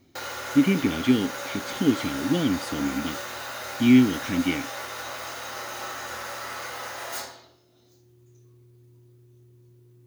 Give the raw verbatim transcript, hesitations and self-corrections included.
此天表舅是凑巧忘了锁门的，因为我看见